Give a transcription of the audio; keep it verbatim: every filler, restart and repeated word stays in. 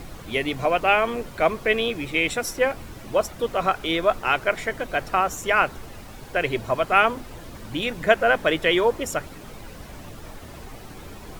यदि भवतां कम्पेनी विशेषस्य वस्तुतः एव आकर्षककथा स्यात् तर्हि भवतां दीर्घतरपरिचयोऽपि सह्यः।